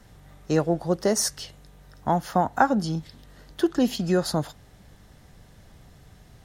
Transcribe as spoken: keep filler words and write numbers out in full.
Héros grotesques, enfants hardis, toutes les figures sont